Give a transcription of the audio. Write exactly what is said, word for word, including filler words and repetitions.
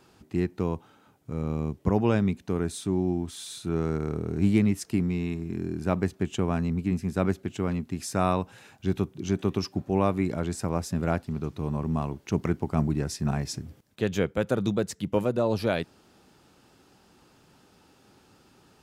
Tieto problémy, ktoré sú s hygienickými zabezpečovaním, hygienickým zabezpečovaním tých sál, že to, že to trošku polaví a že sa vlastne vrátime do toho normálu, čo predpokladám bude asi na jeseň. Keďže Peter Dubecký povedal, že aj